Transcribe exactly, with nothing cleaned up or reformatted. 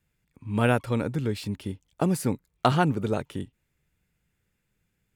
Marathon ꯑꯗꯨ ꯂꯣꯏꯁꯤꯟꯈꯤ ꯑꯃꯁꯨꯡ ꯑꯍꯥꯟꯕꯗ ꯂꯥꯛꯈꯤ꯫